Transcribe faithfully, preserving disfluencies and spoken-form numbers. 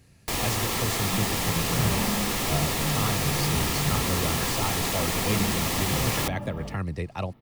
As we get closer to the finish, uh, time is, is not really on our side as far as waiting to really push back that retirement date. I don't